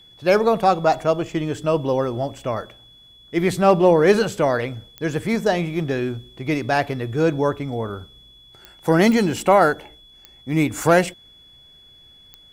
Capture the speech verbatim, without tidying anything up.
Today we're going to talk about troubleshooting a snowblower that won't start. If your snowblower isn't starting, there's a few things you can do to get it back into good working order. For an engine to start, you need fresh